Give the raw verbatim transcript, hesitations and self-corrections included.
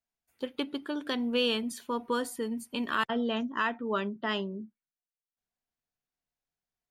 The typical conveyance for persons in Ireland at one time.